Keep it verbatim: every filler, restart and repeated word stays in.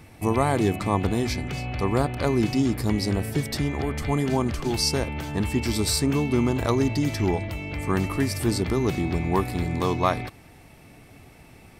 Variety of combinations. The wrapped L E D comes in a fifteen or twenty-one tool set and features a single lumen L E D tool for increased visibility when working in low light.